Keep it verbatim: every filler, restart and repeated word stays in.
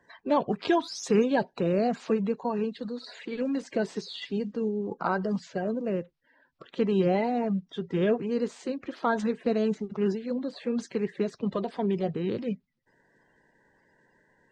Não, o que eu sei até foi decorrente dos filmes que eu assisti do Adam Sandler, porque ele é judeu e ele sempre faz referência, inclusive um dos filmes que ele fez com toda a família dele.